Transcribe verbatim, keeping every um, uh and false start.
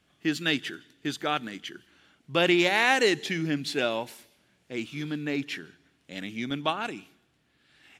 his nature, his God nature. But he added to himself a human nature and a human body.